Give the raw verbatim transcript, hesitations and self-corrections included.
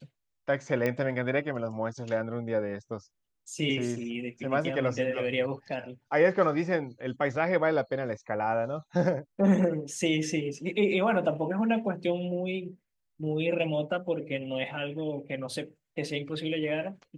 Está excelente, me encantaría que me los muestres, Leandro, un día de estos. Sí, Sí, sí, se me hace que los... definitivamente lo- debería buscarlo. ahí es cuando dicen, el paisaje vale la pena la escalada, ¿no? Sí, sí, sí. Y, y bueno, tampoco es una cuestión muy, muy remota porque no es algo que no se, que sea imposible llegar,